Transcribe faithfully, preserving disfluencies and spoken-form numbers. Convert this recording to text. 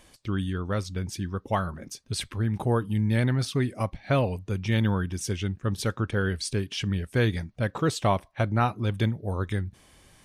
three-year residency requirements. The Supreme Court unanimously upheld the January decision from Secretary of State Shemia Fagan that Christoph had not lived in Oregon